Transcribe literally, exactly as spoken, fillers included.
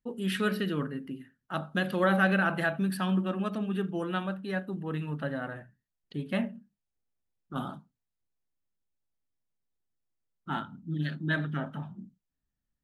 वो ईश्वर से जोड़ देती है। अब मैं थोड़ा सा अगर आध्यात्मिक साउंड करूंगा तो मुझे बोलना मत कि यार तू बोरिंग होता जा रहा है। ठीक है। हाँ। हाँ मैं मैं बताता हूँ।